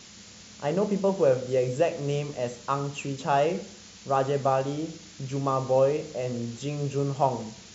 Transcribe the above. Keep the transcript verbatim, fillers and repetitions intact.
I know people who have the exact name as Ang Chwee Chai Rajabali Jumabhoy and Jing Jun Hong